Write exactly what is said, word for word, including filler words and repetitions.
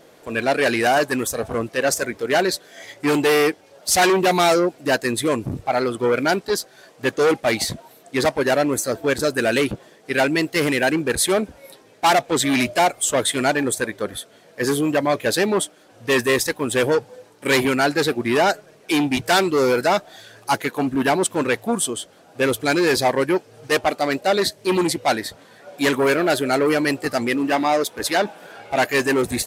poner las realidades de nuestras fronteras territoriales y donde sale un llamado de atención para los gobernantes de todo el país, y es apoyar a nuestras fuerzas de la ley y realmente generar inversión para posibilitar su accionar en los territorios. Ese es un llamado que hacemos desde este Consejo Regional de Seguridad, invitando de verdad a que concluyamos con recursos de los planes de desarrollo departamentales y municipales, y el gobierno nacional obviamente también un llamado especial para que desde los distritos